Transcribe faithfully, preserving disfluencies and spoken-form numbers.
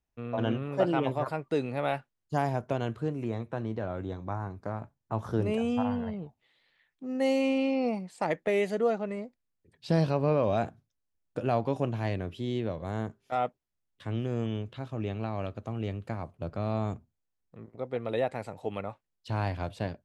อืมตอนนั้นเพื่อราคามันค่อนนเลี้ยงครับข้างตึงใช่ไหมใช่ครับตอนนั้นเพื่อนเลี้ยงตอนนี้เดี๋ยวเราเลี้ยงบ้างก็เอาคืนกันนี่บ้างอะไรครับนี่สายเปย์ซะด้วยคนนี้ใช่ครับเพราะแบบว่าเราก็คนไทยเนอะพี่แบบว่าครับครั้งหนึ่งถ้าเขาเลี้ยงเราเราก็ต้องเลี้ยงกลับแล้วก็อืมก็เป็นมารยาททางสังคมอะเนาะใช่ครับใช่